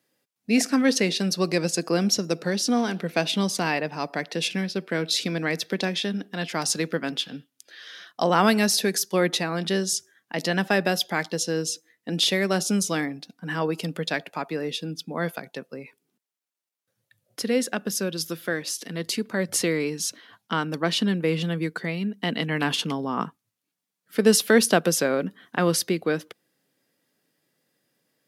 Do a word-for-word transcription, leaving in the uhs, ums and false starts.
These conversations will give us a glimpse of the personal and professional side of how practitioners approach human rights protection and atrocity prevention, allowing us to explore challenges, identify best practices, and share lessons learned on how we can protect populations more effectively. Today's episode is the first in a two-part series on the Russian invasion of Ukraine and international law. For this first episode, I will speak with